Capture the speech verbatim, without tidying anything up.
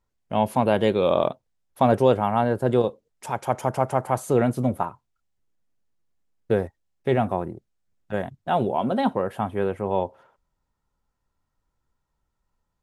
然后放在这个放在桌子上，然后它就歘歘歘歘歘歘四个人自动发，对，非常高级。对，但我们那会儿上学的时候，